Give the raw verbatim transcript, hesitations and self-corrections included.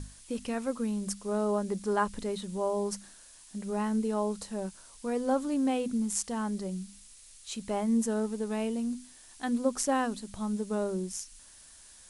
Thick evergreens grow on the dilapidated walls, and round the altar where a lovely maiden is standing. She bends over the railing and looks out upon the rose.